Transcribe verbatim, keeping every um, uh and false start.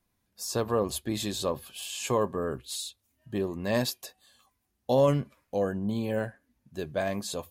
Several species of shorebirds build nests on or near the banks of